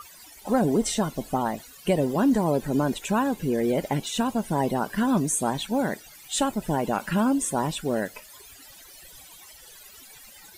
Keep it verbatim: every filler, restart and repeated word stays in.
Grow with Shopify. Get a one dollar per month trial period at shopify.com slash work. Shopify.com slash work.